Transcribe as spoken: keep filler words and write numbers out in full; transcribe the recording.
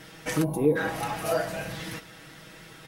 Oh dear.